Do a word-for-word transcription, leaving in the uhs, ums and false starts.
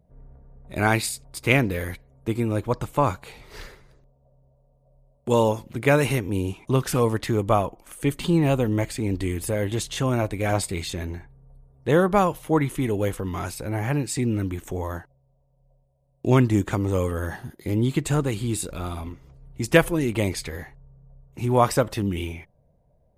And I stand there thinking, like, what the fuck? Well, the guy that hit me looks over to about fifteen other Mexican dudes that are just chilling at the gas station. They were about forty feet away from us, and I hadn't seen them before. One dude comes over, and you could tell that he's um he's definitely a gangster. He walks up to me,